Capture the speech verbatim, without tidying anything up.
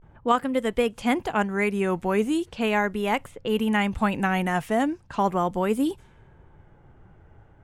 Welcome to the Big Tent on Radio Boise, K R B X eighty-nine point nine F M, Caldwell, Boise.